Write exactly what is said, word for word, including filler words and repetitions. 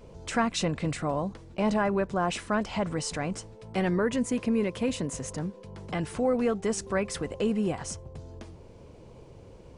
traction control, anti-whiplash front head restraints, an emergency communication system, and four-wheel disc brakes with A B S.